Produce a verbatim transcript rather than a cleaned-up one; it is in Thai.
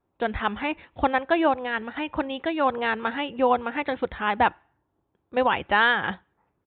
จนทำให้คนนั้นก็โยนงานมาให้คนนี้ก็โยนงานมาให้โยนมาให้จนสุดท้ายแบบไม่ไหวจ้า